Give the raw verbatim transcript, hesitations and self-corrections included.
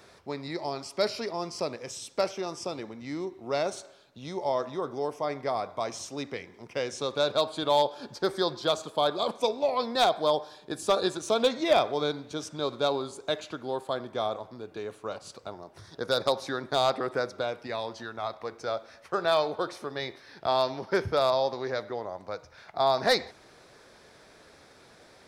When you on, especially on Sunday, especially on Sunday, when you rest, you are you are glorifying God by sleeping. Okay, so if that helps you at all to feel justified, that was a long nap. Well, it's is it Sunday? Yeah. Well, then just know that that was extra glorifying to God on the day of rest. I don't know if that helps you or not, or if that's bad theology or not. But uh, for now, it works for me um, with uh, all that we have going on. But um, hey.